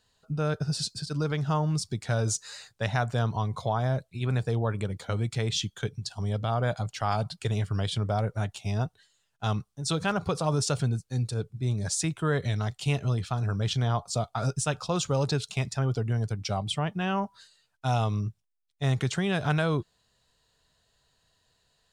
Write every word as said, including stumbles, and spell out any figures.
the assisted living homes because they have them on quiet. Even if they were to get a COVID case, you couldn't tell me about it. I've tried getting information about it and I can't. Um, and so it kind of puts all this stuff into, into being a secret, and I can't really find information out. So I, it's like close relatives can't tell me what they're doing at their jobs right now. Um, and Katrina, I know